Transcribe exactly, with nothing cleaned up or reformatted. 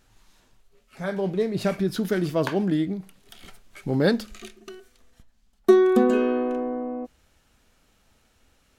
Kein Problem, ich habe hier zufällig was rumliegen. Moment.